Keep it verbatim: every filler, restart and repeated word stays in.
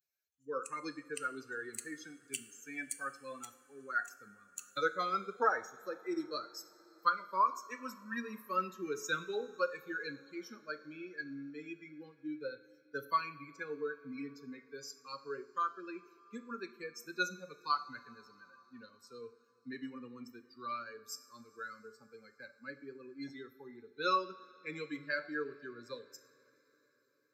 work, probably because I was very impatient, didn't sand parts well enough, or wax them well enough. Another con, the price. It's like eighty bucks. Final thoughts? It was really fun to assemble, but if you're impatient like me and maybe won't do the, the fine detail work needed to make this operate properly, get one of the kits that doesn't have a clock mechanism in it, you know, so maybe one of the ones that drives on the ground or something like that. Might be a little easier for you to build, and you'll be happier with your results.